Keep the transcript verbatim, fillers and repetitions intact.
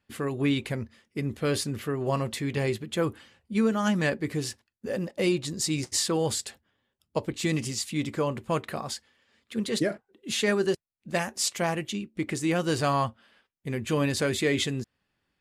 for a week and in person for one or two days. But Joe, you and I met because an agency sourced opportunities for you to go on to podcasts. Do you want to just yeah. share with us that strategy? Because the others are, you know, joint associations,